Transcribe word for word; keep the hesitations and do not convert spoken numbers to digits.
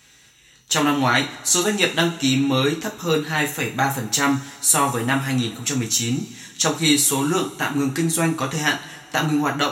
Trong năm ngoái, số doanh nghiệp đăng ký mới thấp hơn hai phẩy ba phần trăm so với năm hai nghìn không trăm mười chín, trong khi số lượng tạm ngừng kinh doanh có thời hạn, tạm ngừng hoạt động